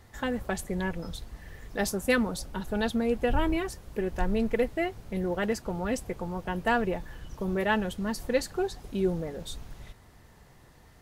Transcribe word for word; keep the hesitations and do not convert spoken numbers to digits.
deja de fascinarnos. La asociamos a zonas mediterráneas, pero también crece en lugares como este, como Cantabria, con veranos más frescos y húmedos.